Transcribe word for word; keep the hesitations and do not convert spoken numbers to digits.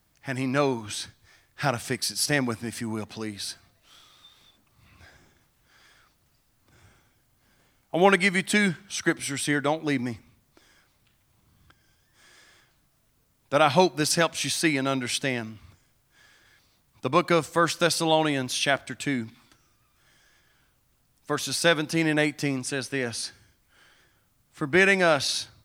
And he knows how to fix it. Stand with me if you will, please. I want to give you two scriptures here. Don't leave me. That I hope this helps you see and understand. The book of First Thessalonians chapter two. Verses seventeen and eighteen says this. Forbidding us